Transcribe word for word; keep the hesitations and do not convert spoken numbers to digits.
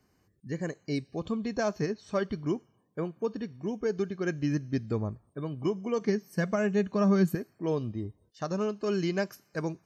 যেখানে এই প্রথমটিতে আছে ছয়টি গ্রুপ এবং প্রতিটি গ্রুপে দুটি করে ডিজিট বিদ্যমান এবং গ্রুপগুলোকে সেপারেটেড করা হয়েছে ক্লোন দিয়ে। সাধারণত লিনাক্স এবং